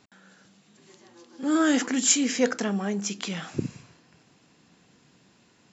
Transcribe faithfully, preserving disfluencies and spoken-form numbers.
включи эффект романтики